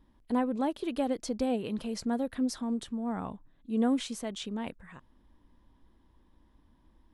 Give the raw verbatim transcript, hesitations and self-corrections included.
And I would like you to get it today in case Mother comes home tomorrow. You know she said she might, perhaps.